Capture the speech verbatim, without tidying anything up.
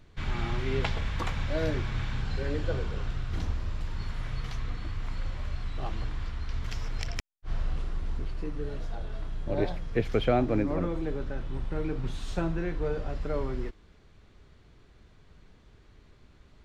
ಎಷ್ಟು ಪ್ರಶಾಂತ ನೋಡುವಾಗಲೇ ಗೊತ್ತಾಯ್ತು, ಮುಟ್ಟಾಗಲೇ ಬುಸ್ ಅಂದರೆ ಹತ್ರ ಹೋಗಿ